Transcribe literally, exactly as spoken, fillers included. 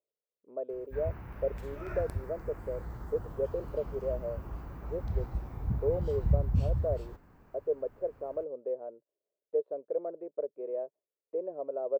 malaria ਪਰਜੀਵੀ ਦਾ ਜੀਵਨ ਚੱਕਰ ਇੱਕ ਜਟਿਲ ਪ੍ਰਕਿਰਿਆ ਹੈ ਜਿਸ ਵਿੱਚ ਦੋ ਮੇਜ਼ਬਾਨ ਥਣਧਾਰੀ ਅਤੇ ਮੱਛਰ ਸ਼ਾਮਲ ਹੁੰਦੇ ਹਨ ਅਤੇ ਸੰਕਰਮਣ ਦੀ ਪ੍ਰਕਿਰਿਆ ਤਿੰਨ ਹਮਲਾਵਰ